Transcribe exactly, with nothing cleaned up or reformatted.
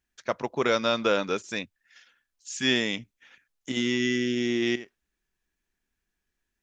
Ficar procurando andando, assim. Sim. E